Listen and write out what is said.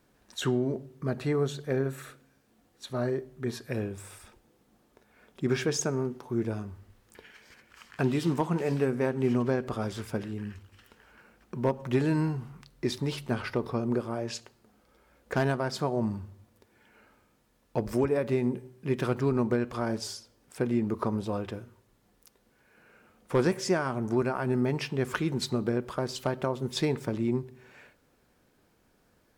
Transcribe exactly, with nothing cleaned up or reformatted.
zu Matthäus elf, zwei bis elf. Liebe Schwestern und Brüder, an diesem Wochenende werden die Nobelpreise verliehen. Bob Dylan ist nicht nach Stockholm gereist. Keiner weiß warum, obwohl er den Literaturnobelpreis verliehen bekommen sollte. Vor sechs Jahren wurde einem Menschen der Friedensnobelpreis zweitausendzehn verliehen,